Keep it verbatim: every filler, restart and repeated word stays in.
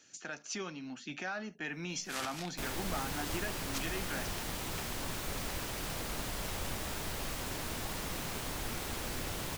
Estrazioni musicali permisero alla musica cubana di raggiungere il rap.